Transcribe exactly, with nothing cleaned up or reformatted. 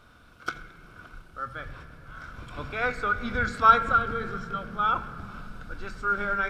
Perfect. Okay, so either slide sideways or snow plow, but just through here nice